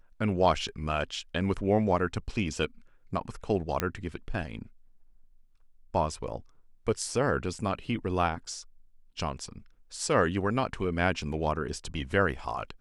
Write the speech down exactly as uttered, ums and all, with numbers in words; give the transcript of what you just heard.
and wash it much, and with warm water to please it, not with cold water to give it pain. Boswell. But, sir, does not heat relax? Johnson. Sir, you are not to imagine the water is to be very hot.